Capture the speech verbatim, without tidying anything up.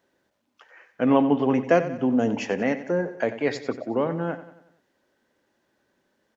En la modalitat d'una enxaneta, aquesta corona